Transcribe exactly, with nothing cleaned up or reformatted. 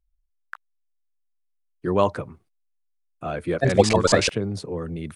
You're welcome. Uh, if you have any more questions or need